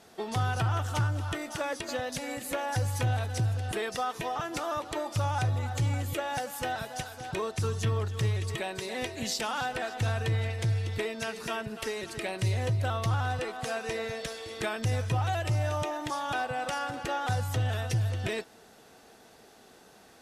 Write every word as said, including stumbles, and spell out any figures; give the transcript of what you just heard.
तुम्हारा खांगती कचली ससक से बखानों को काली की ससक वो तो जोड़ तेज कने इशारा करे तेनट खान तेज कने तवार करे कने पारे ओ मार रंग का से